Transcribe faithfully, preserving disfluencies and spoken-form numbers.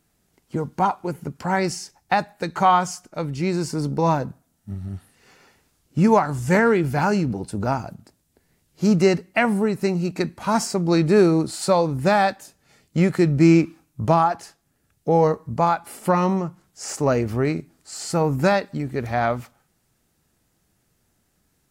You're bought with the price at the cost of Jesus' blood. Mm-hmm. You are very valuable to God. He did everything he could possibly do so that you could be bought or bought from slavery, so that you could have